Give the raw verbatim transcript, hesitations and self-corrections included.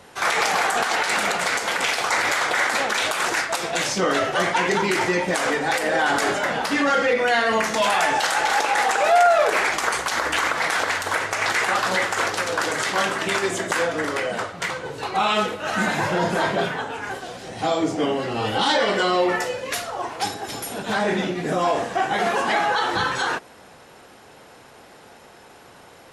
I'm sorry, I, I can be a dickhead. It, it happens. Give her a big round of applause. Penises everywhere. Um, what the hell is going on? I don't know. How did he know? I, I,